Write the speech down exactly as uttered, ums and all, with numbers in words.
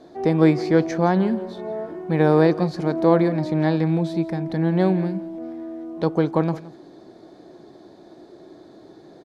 Tengo dieciocho años, me gradué del Conservatorio Nacional de Música Antonio Neumann, toco el corno